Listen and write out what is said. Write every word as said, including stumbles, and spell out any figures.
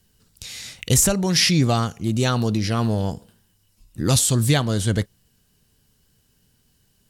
E Salbon Shiva gli diamo, diciamo, lo assolviamo dei suoi peccati.